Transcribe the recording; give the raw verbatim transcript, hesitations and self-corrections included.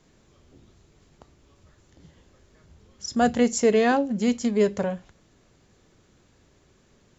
смотреть сериал дети ветра